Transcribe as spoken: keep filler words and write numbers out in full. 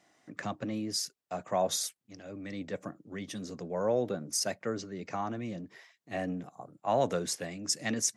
companies across, you know, many different regions of the world and sectors of the economy and and all of those things. And it's